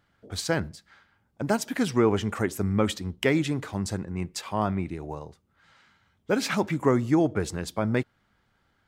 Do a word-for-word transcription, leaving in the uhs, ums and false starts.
percent. And that's because Real Vision creates the most engaging content in the entire media world. Let us help you grow your business by making